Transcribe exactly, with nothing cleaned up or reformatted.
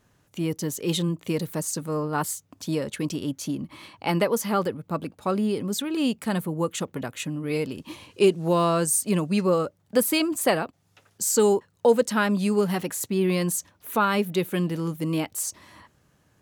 Theatre's Asian Theatre Festival last year, twenty eighteen. And that was held at Republic Poly. It was really kind of a workshop production, really. It was, you know, we were the same setup. So over time, you will have experienced five different little vignettes